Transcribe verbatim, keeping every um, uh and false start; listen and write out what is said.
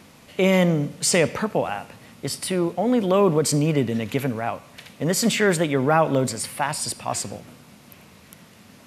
in, say, a Purple app is to only load what's needed in a given route. And this ensures that your route loads as fast as possible.